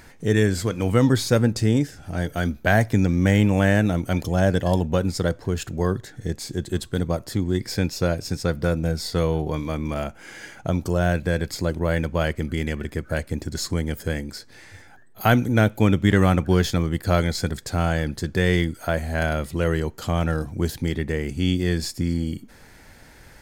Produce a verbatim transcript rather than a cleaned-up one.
It is what, November seventeenth. I, I'm back in the mainland. I'm, I'm glad that all the buttons that I pushed worked. It's it, it's been about two weeks since uh, since I've done this, so I'm I'm uh, I'm glad that it's like riding a bike and being able to get back into the swing of things. I'm not going to beat around the bush, and I'm going to be cognizant of time. Today, I have Larry O'Connor with me today. He is the